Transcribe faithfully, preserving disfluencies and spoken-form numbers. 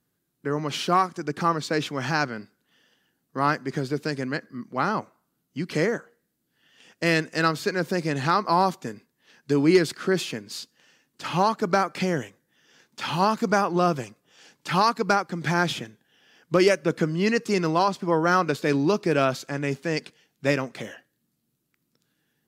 They're almost shocked at the conversation we're having, right? Because they're thinking, wow, you care. And, and I'm sitting there thinking, how often do we as Christians talk about caring, talk about loving, talk about compassion, but yet the community and the lost people around us, they look at us and they think they don't care.